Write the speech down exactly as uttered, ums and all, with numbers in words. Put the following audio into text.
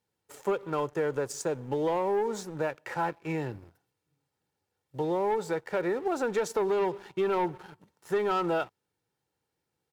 footnote there that said blows that cut in. Blows that cut in. It wasn't just a little, you know, thing on the